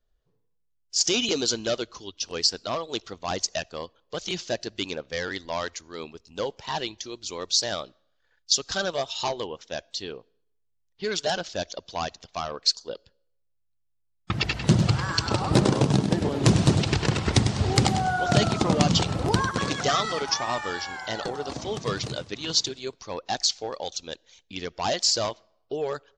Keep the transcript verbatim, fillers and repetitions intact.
Stadium is another cool choice that not only provides echo, but the effect of being in a very large room with no padding to absorb sound. So kind of a hollow effect too. Here's that effect applied to the fireworks clip. Wow. Well, thank you for watching. You can download a trial version and order the full version of Video Studio Pro X four Ultimate either by itself or